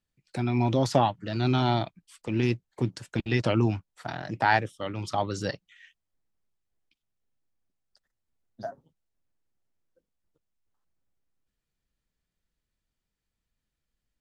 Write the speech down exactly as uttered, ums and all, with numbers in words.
كان الموضوع صعب لان انا في كليه كنت في كليه علوم، فانت عارف علوم صعبه ازاي.